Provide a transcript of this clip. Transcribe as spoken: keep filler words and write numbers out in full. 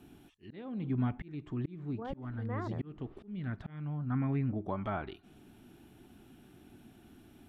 Leo ni Jumapili tulivu ikiwa na nyuzi joto kumi na tano na mawingu kwa mbali.